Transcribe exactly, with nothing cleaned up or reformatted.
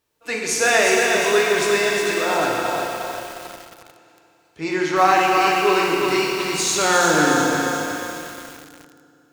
Nothing to say, the believer's limbs do I. Peter's writing equally deep concern